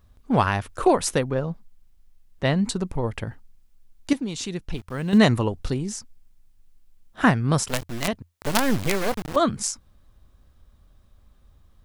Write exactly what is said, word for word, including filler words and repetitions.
Why, of course they will. Then to the porter. Give me a sheet of paper and an envelope, please. I must let Ned know that I'm here at once.